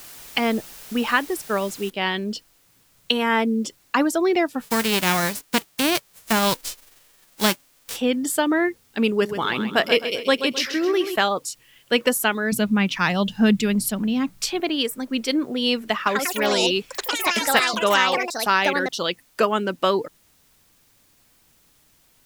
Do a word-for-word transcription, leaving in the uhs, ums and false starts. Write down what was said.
And we had this girls' weekend, and I was only there for forty-eight hours, but it felt like kid summer. I mean, with, with wine, wine, but, but it, it, like, like it truly felt like the summers of my childhood, doing so many activities. Like, we didn't leave the house I really except to go outside or to like go on the boat.